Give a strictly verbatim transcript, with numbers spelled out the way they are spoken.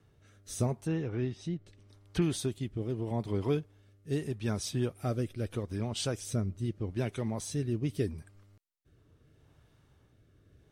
Santé, réussite, tout ce qui pourrait vous rendre heureux et, et bien sûr avec l'accordéon chaque samedi pour bien commencer les week-ends.